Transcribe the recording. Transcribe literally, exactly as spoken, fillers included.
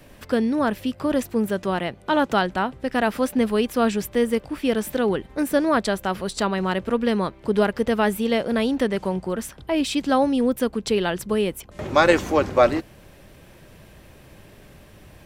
că nu ar fi corespunzătoare. Alatalta, pe care a fost nevoit să o ajusteze cu fierăstrăul. Însă nu aceasta a fost cea mai mare problemă. Cu doar câteva zile înainte de concurs, a ieșit la o miuță cu ceilalți băieți. Mare fotbalist.